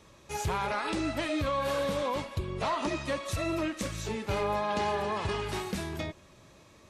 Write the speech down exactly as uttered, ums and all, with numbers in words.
사랑해요. 다 함께 춤을 춥시다.